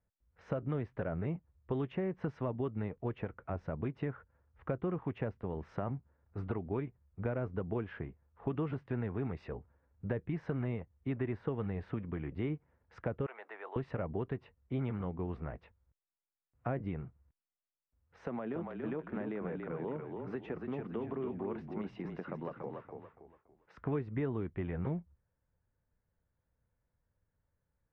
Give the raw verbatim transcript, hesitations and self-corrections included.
С одной стороны, получается свободный очерк о событиях, в которых участвовал сам, с другой – гораздо больший, художественный вымысел, дописанные и дорисованные судьбы людей, с которыми довелось работать и немного узнать. один. Самолет, Самолет лег на левое крыло, крыло зачерпнув добрую горсть мясистых облаков. Сквозь белую пелену